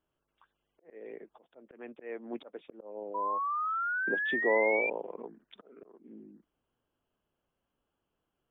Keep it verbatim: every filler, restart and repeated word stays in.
eh, constantemente, muchas veces los, los chicos